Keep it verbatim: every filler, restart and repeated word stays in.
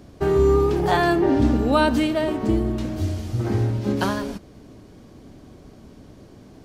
And what did I do?